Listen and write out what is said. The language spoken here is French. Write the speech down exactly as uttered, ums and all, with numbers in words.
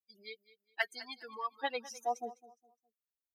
atteignait de moins près l'existence infinie.